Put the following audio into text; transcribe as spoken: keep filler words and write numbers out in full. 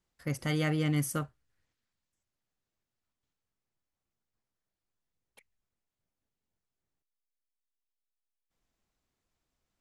Estaría bien eso.